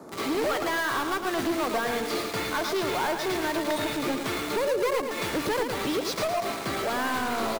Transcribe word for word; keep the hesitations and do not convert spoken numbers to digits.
What now? I'm not gonna do no dying. I'll show you. I'll show you how to go for season. What is that? Is that a beach ball? Wow.